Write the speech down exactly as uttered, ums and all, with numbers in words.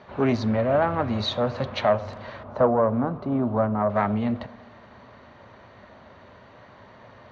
ur yezmir ara ad yesɛu taččart tawurmant i yugaren ṛebɛemya.